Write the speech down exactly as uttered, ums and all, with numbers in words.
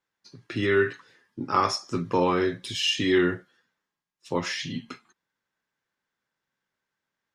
appeared and asked the boy to shear for sheep.